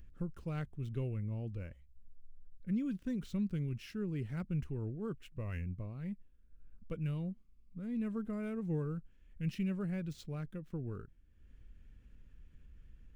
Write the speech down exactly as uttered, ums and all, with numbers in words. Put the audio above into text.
Her clack was going all day, and you would think something would surely happen to her works by and by. But no, they never got out of order, and she never had to slack up for work.